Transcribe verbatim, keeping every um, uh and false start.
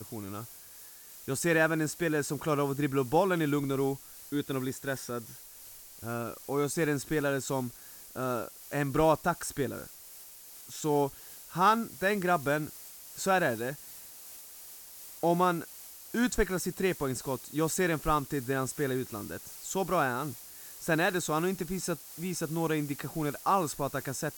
situationerna. Jag ser även en spelare som klarar av att dribbla bollen i lugn och ro utan att bli stressad. Uh, och jag ser en spelare som uh, är en bra attackspelare. Så han, den grabben, så här är det. Om man utvecklar sitt trepoängsskott, jag ser en framtid där han spelar i utlandet. Så bra är han. Sen är det så, han har inte visat, visat några indikationer alls på att han kan sätta